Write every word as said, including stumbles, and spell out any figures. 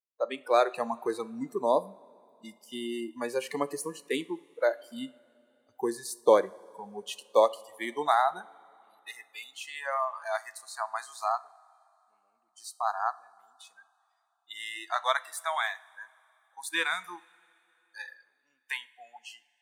tá bem claro que é uma coisa muito nova, e que, mas acho que é uma questão de tempo para que a coisa estoure, como o TikTok, que veio do nada, e de repente é a, é a rede social mais usada no mundo, disparadamente, né? E agora a questão é, né, considerando é, um tempo onde